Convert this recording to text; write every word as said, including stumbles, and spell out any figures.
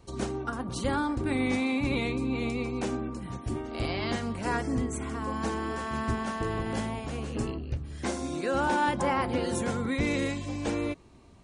are jumping and cotton is high. Your dad is rich.